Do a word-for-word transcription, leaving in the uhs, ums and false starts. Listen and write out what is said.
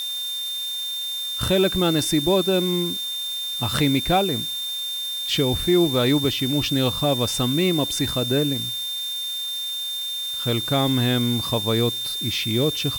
חלק מהנסיבות הם הכימיקלים שהופיעו והיו בשימוש נרחב, הסמים הפסיכדליים. חלקם הם חוויות אישיות שחווים.